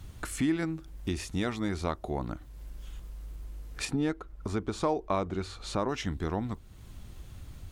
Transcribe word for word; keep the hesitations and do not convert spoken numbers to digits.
Кфилин и снежные законы. Снег записал адрес сорочьим пером на